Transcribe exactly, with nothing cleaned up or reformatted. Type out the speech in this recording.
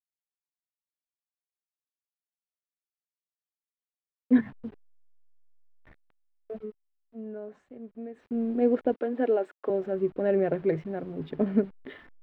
No sé, me, me gusta pensar las cosas y ponerme a reflexionar mucho.